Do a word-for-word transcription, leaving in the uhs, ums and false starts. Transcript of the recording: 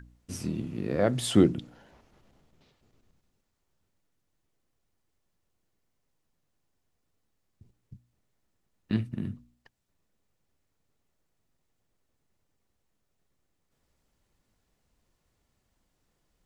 E é absurdo. Uhum.